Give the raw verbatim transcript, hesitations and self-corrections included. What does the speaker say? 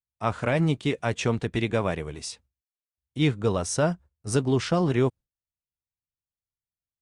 Охранники о чем-то переговаривались. Их голоса заглушал рев